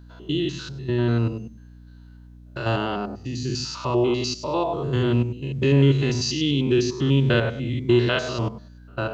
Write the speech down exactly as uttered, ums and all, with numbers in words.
if and uh, this is how it's up, and then you can see in the screen that it has some